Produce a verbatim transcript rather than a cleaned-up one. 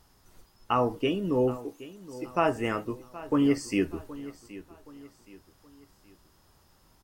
Alguém novo se fazendo conhecido.